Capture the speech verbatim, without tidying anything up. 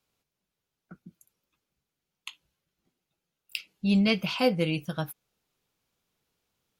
Yenna-d ḥader-it ɣef